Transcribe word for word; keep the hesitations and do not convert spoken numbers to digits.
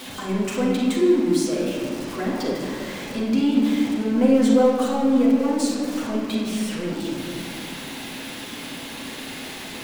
I am twenty-two, you say. Granted. Indeed, you may as well call me at once twenty-three.